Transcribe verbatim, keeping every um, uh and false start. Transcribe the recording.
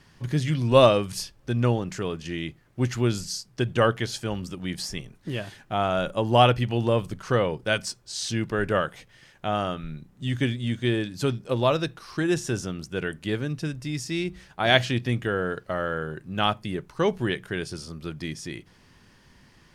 because you loved the Nolan trilogy, which was the darkest films that we've seen. Yeah. Uh, a lot of people love The Crow. That's super dark. Um, you could, you could, so a lot of the criticisms that are given to the D C, I actually think are, are not the appropriate criticisms of D C.